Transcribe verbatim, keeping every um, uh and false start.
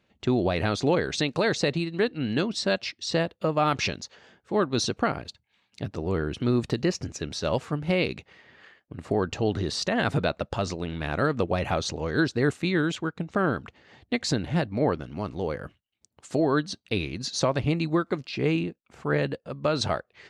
To a White House lawyer, Saint Clair said he'd written no such set of options. Ford was surprised at the lawyer's move to distance himself from Haig. When Ford told his staff about the puzzling matter of the White House lawyers, their fears were confirmed. Nixon had more than one lawyer. Ford's aides saw the handiwork of J. Fred Buzzard,